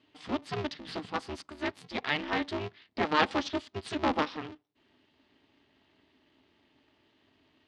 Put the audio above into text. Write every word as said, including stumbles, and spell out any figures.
vierzehn Betriebsverfassungsgesetz die Einhaltung der Wahlvorschriften zu überwachen.